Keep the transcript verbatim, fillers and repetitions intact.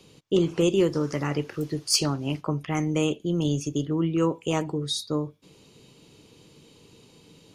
Il periodo della riproduzione comprende i mesi di luglio e agosto.